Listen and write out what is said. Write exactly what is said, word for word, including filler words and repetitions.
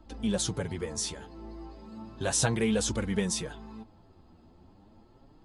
y la supervivencia. La sangre y la supervivencia.